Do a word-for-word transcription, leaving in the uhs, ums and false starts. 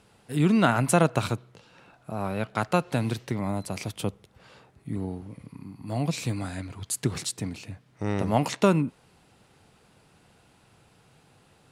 Ер нь анзаараад байхад яг гадаад амьдардаг манай залуучууд юу Монгол юм амар үздэг болчтой юм лээ. Одоо Монголдоо